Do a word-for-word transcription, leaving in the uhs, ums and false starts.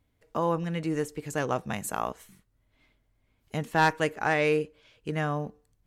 oh, I'm going to do this because I love myself. In fact, like I, you know,